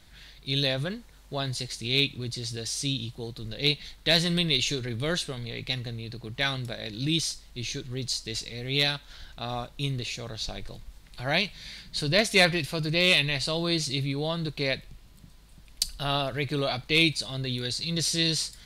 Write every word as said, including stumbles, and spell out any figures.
eleven, one sixty-eight, which is the C equal to the A. Doesn't mean it should reverse from here. It can continue to go down, but at least it should reach this area uh, in the shorter cycle. Alright, so that's the update for today. And as always, if you want to get uh, regular updates on the U S indices,